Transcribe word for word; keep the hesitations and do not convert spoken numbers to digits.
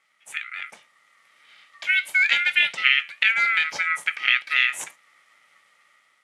Towards the end of your turn, ever mentions the Panthers.